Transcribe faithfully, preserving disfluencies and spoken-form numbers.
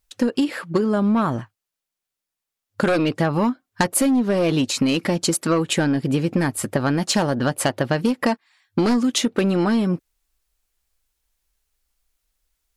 что их было мало. Кроме того, оценивая личные качества ученых девятнадцатого — начала двадцатого века, мы лучше понимаем,